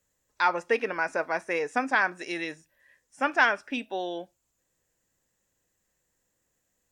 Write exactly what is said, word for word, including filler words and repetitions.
I was thinking to myself, I said, sometimes it is, sometimes people